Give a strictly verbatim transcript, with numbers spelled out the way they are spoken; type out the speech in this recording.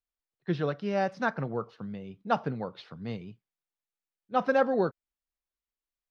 because you're like, yeah, it's not going to work for me. Nothing works for me. Nothing ever works.